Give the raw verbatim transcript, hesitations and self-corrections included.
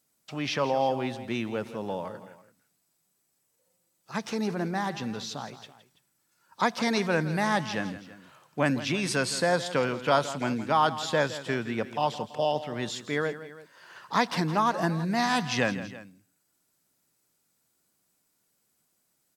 we shall always be with the Lord. I can't even imagine the sight. I can't even imagine when Jesus says to us, when God says to the Apostle Paul through his Spirit, I cannot imagine